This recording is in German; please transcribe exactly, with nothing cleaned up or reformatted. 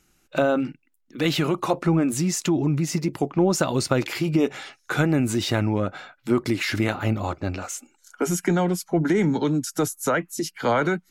Ähm, welche Rückkopplungen siehst du und wie sieht die Prognose aus? Weil Kriege können sich ja nur wirklich schwer einordnen lassen. Das ist genau das Problem und das zeigt sich gerade